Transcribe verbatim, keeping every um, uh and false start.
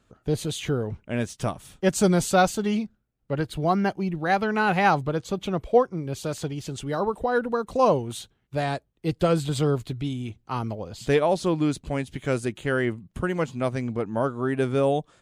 This is true. And it's tough. It's a necessity, but it's one that we'd rather not have. But it's such an important necessity since we are required to wear clothes that it does deserve to be on the list. They also lose points because they carry pretty much nothing but Margaritaville